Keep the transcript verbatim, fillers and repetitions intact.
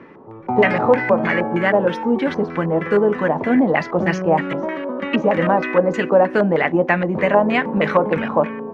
La mejor forma de cuidar a los tuyos es poner todo el corazón en las cosas que haces. Y si además pones el corazón de la dieta mediterránea, mejor que mejor.